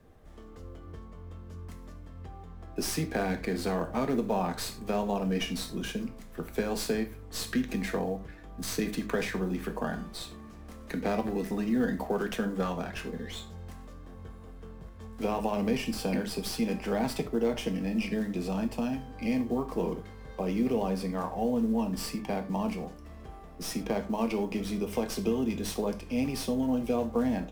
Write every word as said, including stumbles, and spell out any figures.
The C PAC is our out-of-the-box valve automation solution for fail-safe, speed control, and safety pressure relief requirements, compatible with linear and quarter-turn valve actuators. Valve automation centers have seen a drastic reduction in engineering design time and workload by utilizing our all-in-one C PAC module. The C PAC module gives you the flexibility to select any solenoid valve brand